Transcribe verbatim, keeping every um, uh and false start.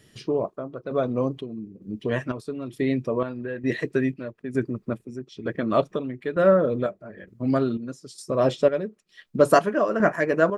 مشروع، فاهم؟ بتابع اللي هو انتوا انتوا احنا وصلنا لفين، طبعا ده- دي الحته دي اتنفذت ما اتنفذتش، لكن اكتر من كده لا يعني. هما الناس الصراحه اشتغلت. بس على فكره اقول لك على حاجه، ده